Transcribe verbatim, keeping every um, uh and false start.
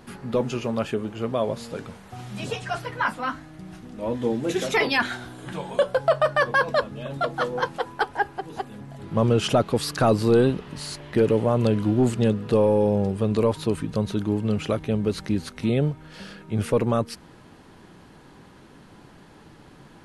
Dobrze, że ona się wygrzebała z tego. dziesięć kostek masła. No, do umycia. Czyszczenia. To, to, to, nie? No to... Mamy szlakowskazy skierowane głównie do wędrowców idących głównym szlakiem beskidzkim. Informacje